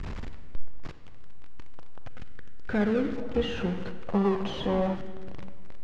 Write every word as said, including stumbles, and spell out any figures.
Король и Шут. Лучшее.